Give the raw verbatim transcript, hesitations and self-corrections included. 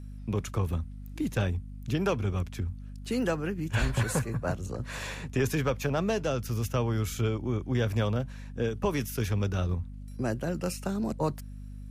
Boczkowa. Witaj. Dzień dobry, babciu. Dzień dobry, witam wszystkich bardzo. Ty jesteś, babcia, na medal, co zostało już u- ujawnione. E, powiedz coś o medalu. Medal dostałam od